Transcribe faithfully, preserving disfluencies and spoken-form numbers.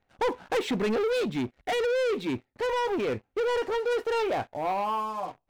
Oh, I should bring a Luigi. Hey, Luigi, come over here. You gotta come to Estrella. Oh,